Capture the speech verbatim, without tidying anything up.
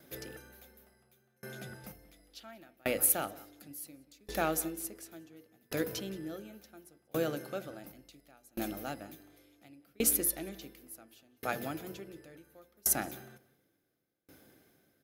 China by itself consumed two thousand six hundred thirteen million tons of oil equivalent in two thousand eleven and increased its energy consumption by one hundred thirty-four percent.